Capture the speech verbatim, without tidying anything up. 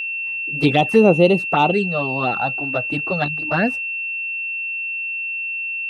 ¿Llegaste a hacer sparring o a, a combatir con alguien más?